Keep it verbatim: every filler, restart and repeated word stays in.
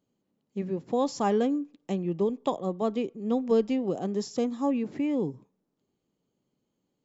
if you fall silent and you don't talk about it nobody will understand how you feel